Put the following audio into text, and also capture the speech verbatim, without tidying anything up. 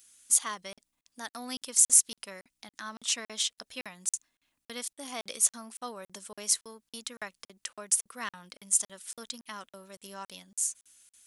This habit not only gives the speaker an amateurish appearance, but if the head is hung forward, the voice will be directed towards the ground instead of floating out over the audience.